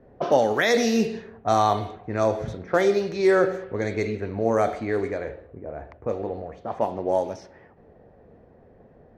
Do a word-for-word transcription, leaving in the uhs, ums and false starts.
up already. Um, you know, some training gear. We're gonna get even more up here. We gotta, we gotta put a little more stuff on the wall. Let's